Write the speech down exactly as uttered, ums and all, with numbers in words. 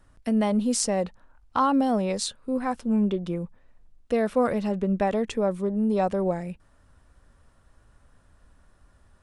And then he said, Ah, Melius, who hath wounded you? Therefore it had been better to have ridden the other way.